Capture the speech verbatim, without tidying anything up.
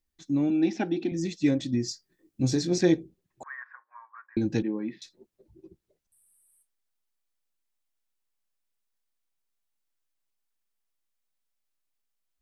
não, nem sabia que ele existia antes disso. Não sei se você conhece alguma obra dele anterior a isso.